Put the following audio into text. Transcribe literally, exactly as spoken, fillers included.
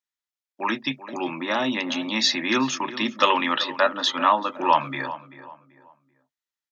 Polític colombià i enginyer civil sortit de la Universitat Nacional de Colòmbia.